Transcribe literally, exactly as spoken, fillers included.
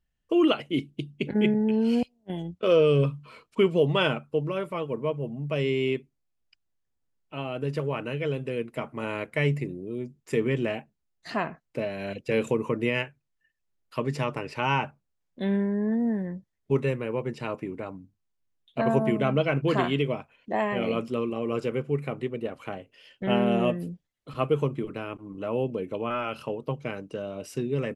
เท่าไหร่ อืมเออคือผมอ่ะผมเล่าให้ฟังก่อนว่าผมไปเอ่อในจังหวะนั้นกำลังเดินกลับมาใกล้ถึงเซเว่นแล้วค่ะแต่เจอคนคนเนี้ยเขาเป็นชาวต่างชาติอืมพูดได้ไหมว่าเป็นชาวผิวดำเอ่าเป็นคนผิวดำแล้วกันพูดอค่ะย่างนี้ดีกว่าได้เราเราเราเราเราจะไม่พูดคำที่มันหยาบคายอืเอ่อมเขาเป็นคนผิวดำแล้วเหมือนกับว่าเขาต้องการจะซื้ออะไร